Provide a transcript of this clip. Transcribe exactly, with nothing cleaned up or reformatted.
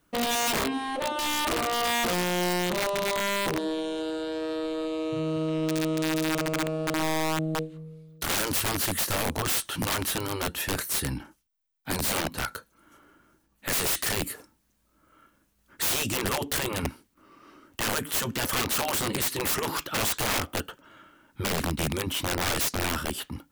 dreiundzwanzigster August neunzehnhundertvierzehn, ein Sonntag. Es ist Krieg. Sieg in Lothringen. Der Rückzug der Franzosen ist in Flucht ausgeartet, melden die Münchner Neuesten Nachrichten.